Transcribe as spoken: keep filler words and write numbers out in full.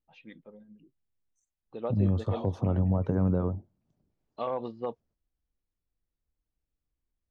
عشان يقدروا يعملوا. دلوقتي ايوه الذكاء صح، وفر الاصطناعي عليهم وقت جامد اوي. اه بالظبط.